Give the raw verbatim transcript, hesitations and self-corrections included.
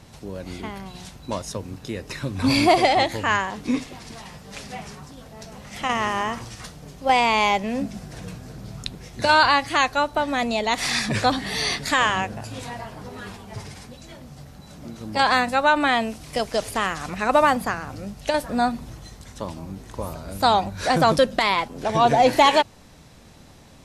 ควรเหมาะสมเกียรติกับน้องค่ะค่ะแหวนก็อาคาก็ประมาณนี้แหละค่ะก็ค่ะก็อาก็ประมาณเกือบเกือบสามค่ะก็ประมาณสามก็เนาะสองกว่าสองสองจุดแปดแล้วพอไอ้แซก